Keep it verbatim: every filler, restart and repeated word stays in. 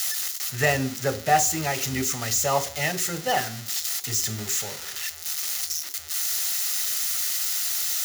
then the best thing I can do for myself and for them is to move forward.